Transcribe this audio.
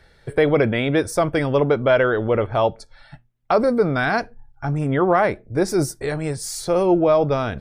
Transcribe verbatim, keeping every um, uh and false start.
If they would have named it something a little bit better, it would have helped. Other than that, I mean, you're right. This is, I mean, it's so well done.